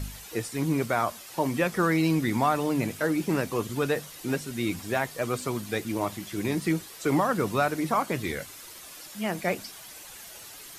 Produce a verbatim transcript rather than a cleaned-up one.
is thinking about home decorating, remodeling, and everything that goes with it. And this is the exact episode that you want to tune into. So Margot, glad to be talking to you. Yeah, great.